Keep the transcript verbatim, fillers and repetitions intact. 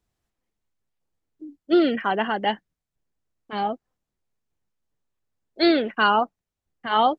嗯，好的，好的，好，嗯，好，好。